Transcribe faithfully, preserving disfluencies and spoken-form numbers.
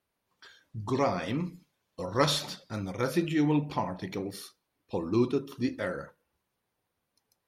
Grime, rust and residual particles polluted the air.